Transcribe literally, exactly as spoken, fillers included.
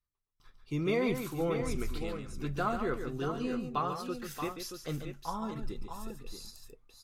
He married Florence McKinley, the daughter of Lillian Bostwick Phipps and Ogden Phipps.